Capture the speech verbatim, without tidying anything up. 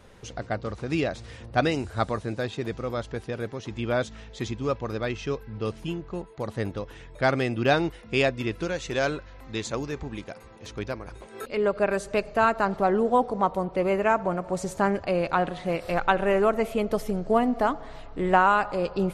a catorce días. Tamén a porcentaxe de probas P C R positivas se sitúa por debaixo do cinco por cento. Carmen Durán é a directora xeral de Saúde Pública. Escoitámola. En lo que respecta tanto a Lugo como a Pontevedra, bueno, pues están eh, al, eh, alrededor de ciento cincuenta la eh,